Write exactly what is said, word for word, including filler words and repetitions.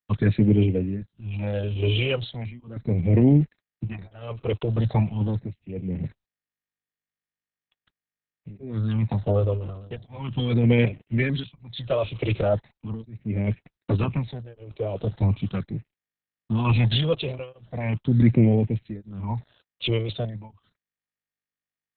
ty si budeš vedieť, že, že žijem svoj život ako hru, kde hrám pre publikum o veľkosti jedného. Nie mi to povedomé, ale je to veľmi povedomé. Viem, že som to čítal asi trikrát v rôznych knihách a za ten svet neviem to autor toho citátu. No, že v živote hrám pre publikum o veľkosti jedného, či vymyslený Boh.